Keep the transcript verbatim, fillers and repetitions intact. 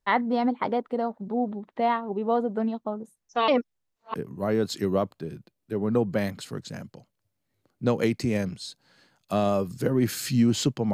ساعات بيعمل حاجات كده وحبوب وبتاع وبيبوظ الدنيا خالص. صح. Riots erupted. There were no banks, for example, no A T Ms, uh, very few supermarkets.